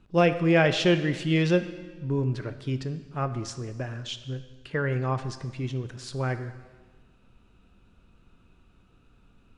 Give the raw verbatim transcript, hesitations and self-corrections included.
Likely I should refuse it, boomed Rakitin, obviously abashed, but carrying off his confusion with a swagger.